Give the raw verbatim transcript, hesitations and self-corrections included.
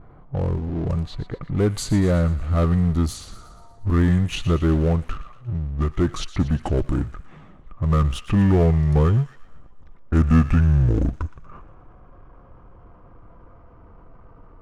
or one second. Let's see, I am having this range that I want the text to be copied, and I'm still on my editing mode.